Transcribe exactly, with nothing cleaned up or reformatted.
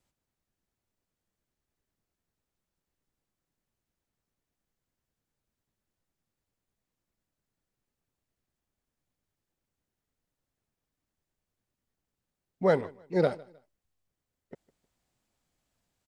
Bueno, mira,